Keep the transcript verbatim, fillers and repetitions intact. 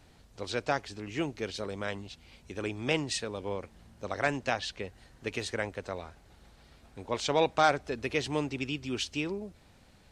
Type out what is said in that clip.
dels atacs dels Junkers alemanys i de la immensa labor, de la gran tasca d'aquest gran català. En qualsevol part d'aquest món dividit i hostil,